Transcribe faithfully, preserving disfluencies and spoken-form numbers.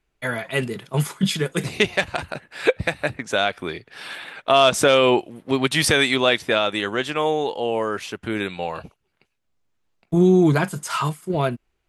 era ended, unfortunately. Yeah, exactly. Uh, so w would you say that you liked the uh, the original or Shippuden more? Ooh, that's a tough one.